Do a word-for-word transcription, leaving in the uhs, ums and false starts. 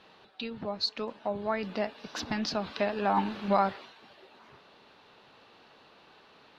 The objective was to avoid the expense of a long war.